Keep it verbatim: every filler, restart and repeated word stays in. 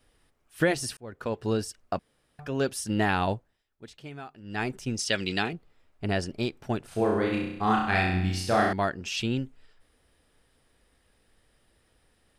Francis Ford Coppola's Apocalypse Now, which came out in nineteen seventy-nine and has an eight point four rating on IMDb, starring Martin Sheen.